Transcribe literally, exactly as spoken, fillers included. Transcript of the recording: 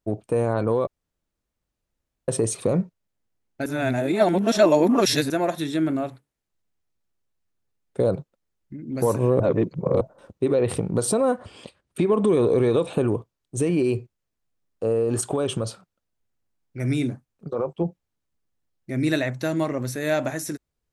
وبتاع اللي هو اساسي، فاهم. بس انا يلا ما شاء الله عمره الشيء زي ما رحت الجيم النهارده. فعلا. بس حوار بيبقى بيبقى رخم، بس انا في برضو رياضات حلوه. زي ايه؟ آه السكواش مثلا. جميله. جربته. جميله لعبتها مره، بس هي بحس